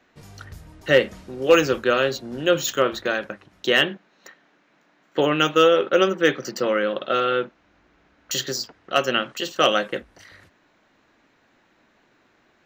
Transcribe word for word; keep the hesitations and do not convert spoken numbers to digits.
Hey, what is up guys? No Subscribers Guy back again for another another vehicle tutorial. Uh, just because I don't know, just felt like it.